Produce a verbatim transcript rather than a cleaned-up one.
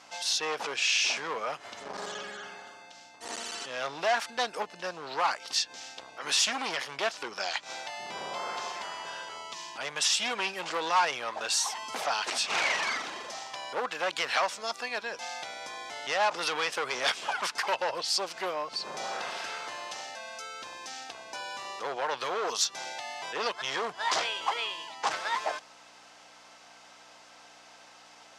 say for sure. Yeah, left and then up and then right. I'm assuming I can get through there. I'm assuming and relying on this fact. Oh, did I get health from that thing? I did. Yeah, but there's a way through here. Of course, of course. Oh, what are those? They look new.